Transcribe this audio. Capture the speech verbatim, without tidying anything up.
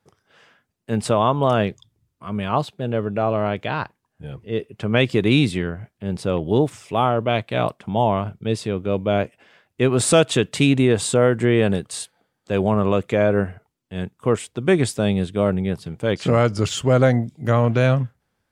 And so I'm like, I mean, I'll spend every dollar I got yeah. it, to make it easier. And so we'll fly her back out tomorrow. Missy will go back. It was such a tedious surgery, and it's they want to look at her. And, of course, the biggest thing is guarding against infection. So has the swelling gone down?